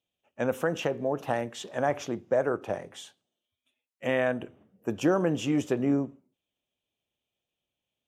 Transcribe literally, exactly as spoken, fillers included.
And the French had more tanks and actually better tanks. And the Germans used a new